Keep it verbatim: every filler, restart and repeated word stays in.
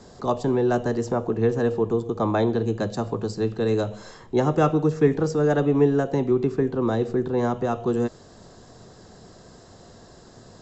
का ऑप्शन मिल जाता है, जिसमें आपको ढेर सारे फोटोज़ को कंबाइन करके एक अच्छा फोटो सेलेक्ट करेगा। यहाँ पे आपको कुछ फिल्टर्स वगैरह भी मिल जाते हैं, ब्यूटी फिल्टर, माई फिल्टर। यहाँ पे आपको जो है